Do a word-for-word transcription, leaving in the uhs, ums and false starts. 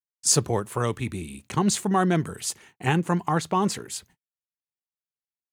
Support for O P B comes from our members and from our sponsors.